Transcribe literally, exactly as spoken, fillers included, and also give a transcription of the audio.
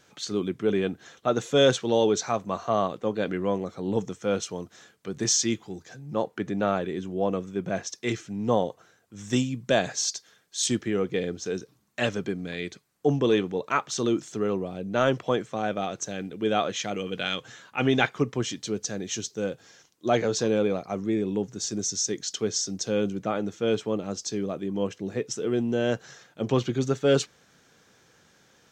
absolutely brilliant. Like, the first will always have my heart, don't get me wrong, like, I love the first one, but this sequel cannot be denied. It is one of the best, if not the best superhero games that has ever been made. Unbelievable, absolute thrill ride. nine point five out of ten, without a shadow of a doubt. I mean, I could push it to a ten, it's just that, like I was saying earlier, like, I really love the Sinister Six twists and turns with that in the first one, as to like the emotional hits that are in there. And plus, because the first